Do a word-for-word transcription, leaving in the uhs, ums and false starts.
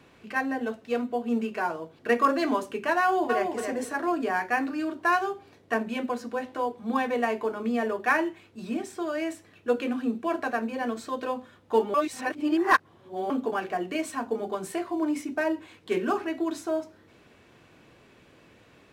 en los tiempos indicados. Recordemos que cada obra que se desarrolla acá en Río Hurtado también, por supuesto, mueve la economía local, y eso es lo que nos importa también a nosotros como, como alcaldesa, como consejo municipal, que los recursos